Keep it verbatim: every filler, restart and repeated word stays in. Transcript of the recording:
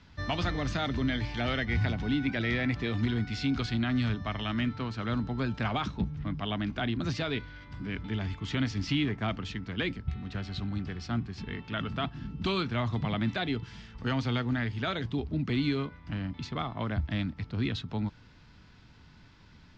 Vamos a conversar con una legisladora que deja la política. La idea en este dos mil veinticinco, cien años del Parlamento, es hablar un poco del trabajo parlamentario, más allá de, de, de las discusiones en sí, de cada proyecto de ley, que, que muchas veces son muy interesantes, eh, claro está, todo el trabajo parlamentario. Hoy vamos a hablar con una legisladora que estuvo un periodo, eh, y se va ahora en estos días, supongo,